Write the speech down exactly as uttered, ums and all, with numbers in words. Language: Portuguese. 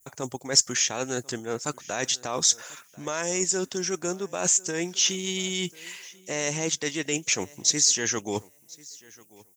que tá um pouco mais puxado, né, terminando a faculdade e tal, mas eu tô jogando bastante é, Red Dead Redemption, não sei se você já jogou.